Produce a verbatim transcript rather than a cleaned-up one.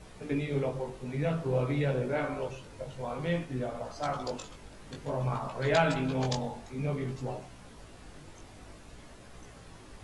he tenido la oportunidad todavía de verlos personalmente y de abrazarlos de forma real y no, y no virtual.